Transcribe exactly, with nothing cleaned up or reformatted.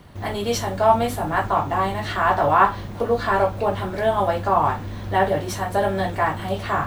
อันนี้ดิฉันก็ไม่สามารถตอบได้นะคะแต่ว่าคุณลูกค้ารบกวนทำเรื่องเอาไว้ก่อนแล้วเดี๋ยวดิฉันจะดำเนินการให้ค่ะ